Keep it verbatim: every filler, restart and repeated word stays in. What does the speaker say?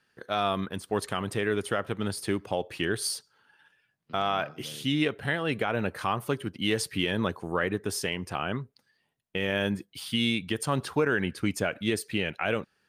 um, and sports commentator that's wrapped up in this too, Paul Pierce. Uh, he apparently got in a conflict with E S P N like right at the same time. And he gets on Twitter and he tweets out, E S P N, I don't